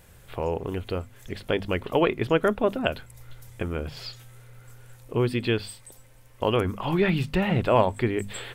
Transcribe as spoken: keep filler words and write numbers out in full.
fault. I'm going to have to explain to my... Oh wait, is my grandpa dead in this? Or is he just... Oh no, him. Oh yeah, he's dead! Oh, good.